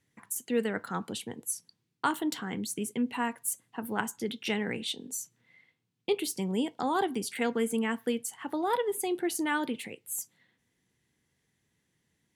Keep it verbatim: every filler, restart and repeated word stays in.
through their accomplishments. Oftentimes, these impacts have lasted generations. Interestingly, a lot of these trailblazing athletes have a lot of the same personality traits.